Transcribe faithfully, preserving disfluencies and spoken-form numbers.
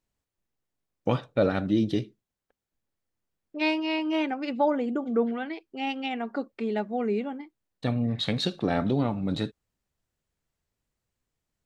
Ủa, là làm gì chị? Nghe nghe nghe nó bị vô lý đùng đùng luôn ấy, nghe nghe nó cực kỳ là vô lý luôn ấy. Trong sản xuất làm đúng không? Mình sẽ